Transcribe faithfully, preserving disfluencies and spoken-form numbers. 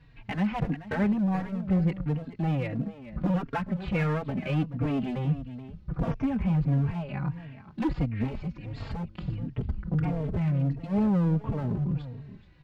and I had an early morning visit with Lynn, who looked like a cherub and ate greedily. He still has no hair. Lucy dresses him so cute, and is wearing yellow clothes.